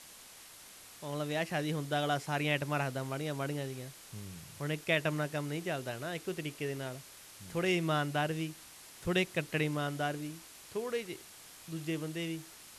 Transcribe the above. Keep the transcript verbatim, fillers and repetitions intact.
ਮਤਲਬ ਵਿਆਹ ਸ਼ਾਦੀ ਹੁੰਦਾ ਅਗਲਾ ਸਾਰੀਆਂ ਆਈਟਮਾਂ ਰੱਖਦਾ ਮਾੜੀਆਂ ਮਾੜੀਆਂ ਜਿਹੀਆਂ। ਹੁਣ ਇੱਕ ਆਈਟਮ ਨਾਲ ਕੰਮ ਨਹੀਂ ਚੱਲਦਾ ਨਾ ਇੱਕੋ ਤਰੀਕੇ ਦੇ ਨਾਲ। ਥੋੜ੍ਹੇ ਇਮਾਨਦਾਰ ਵੀ, ਥੋੜ੍ਹੇ ਕੱਟੜ ਇਮਾਨਦਾਰ ਵੀ, ਥੋੜ੍ਹੇ ਜਿਹੇ ਦੂਜੇ ਬੰਦੇ ਵੀ